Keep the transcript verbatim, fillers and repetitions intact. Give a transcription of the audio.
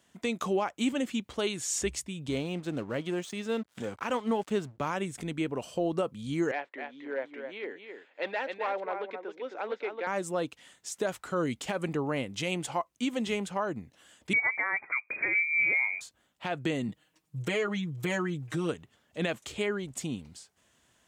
I think Kawhi, even if he plays sixty games in the regular season, yeah. I don't know if his body's going to be able to hold up year after, after year after, after year. year. And that's and why that's when why I look when at this list, I look at guys like Steph Curry, Kevin Durant, James, Har- even James Harden. These guys have been very, very good and have carried teams.